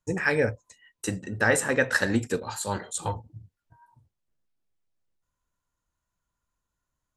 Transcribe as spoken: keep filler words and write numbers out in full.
عايزين حاجة تد... انت عايز حاجة تخليك تبقى حصان حصان.